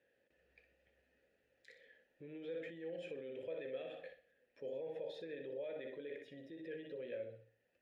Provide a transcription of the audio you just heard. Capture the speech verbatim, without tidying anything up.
Nous nous appuyons sur le droit des marques pour renforcer les droits des collectivités territoriales.